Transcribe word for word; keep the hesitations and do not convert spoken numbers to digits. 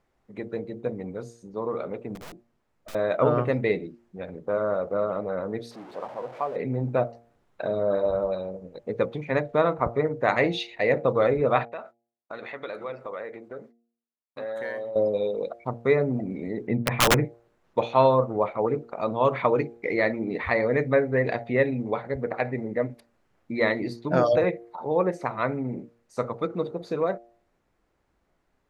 جدا جدا من الناس زاروا الاماكن دي. آه، اول اه. مكان بالي، يعني ده ده انا نفسي بصراحه اروحها، لان انت آه انت بتروح هناك فعلا حرفيا انت عايش حياه طبيعيه بحته. انا بحب الاجواء الطبيعيه جدا. اوكي. آه حرفيا انت حواليك بحار وحواليك انهار، حواليك يعني حيوانات بقى زي الافيال وحاجات بتعدي من جنب. يعني اسلوب اه. مختلف خالص عن ثقافتنا في نفس الوقت.